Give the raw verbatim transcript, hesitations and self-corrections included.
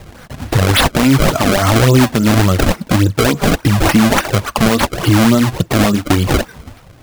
Their strengths are utterly enormous, and both species have close human fertility.